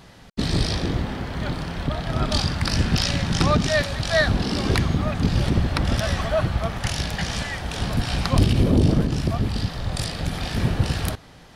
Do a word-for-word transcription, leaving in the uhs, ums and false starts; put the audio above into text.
Ok, super.